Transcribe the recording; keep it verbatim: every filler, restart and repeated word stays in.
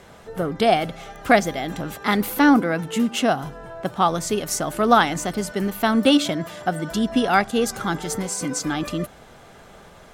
Though dead, president of and founder of Juche, the policy of self-reliance that has been the foundation of the D P R K's consciousness since nineteen